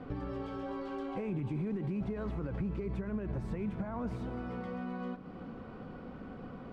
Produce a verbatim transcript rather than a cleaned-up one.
Hey, did you hear the details for the P K tournament at the Sage Palace?